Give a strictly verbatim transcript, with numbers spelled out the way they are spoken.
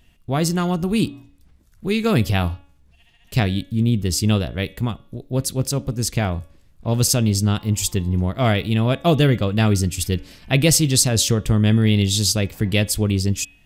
Why does it not want the wheat? Where are you going, cow? Cow, you, you need this. You know that, right? Come on. What's what's up with this cow? All of a sudden, he's not interested anymore. All right, you know what? Oh, there we go. Now he's interested. I guess he just has short-term memory and he just like forgets what he's interested